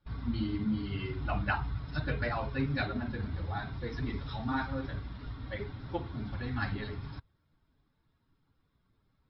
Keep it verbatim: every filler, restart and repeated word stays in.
มีมีลำดับถ้าเกิดไปเอาติ้งกันแล้วมันจะเหมือนกับว่าไปสนิทกับเขามากก็จะไปควบคุมเขาได้ไหมอะไร